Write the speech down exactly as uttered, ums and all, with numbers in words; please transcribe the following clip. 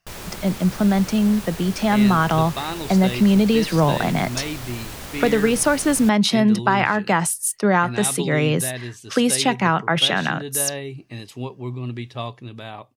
in implementing the B T A M model and the community's role in it. For the resources mentioned by our guests throughout the series, please check out our show notes. Today, and it's what we're going to be talking about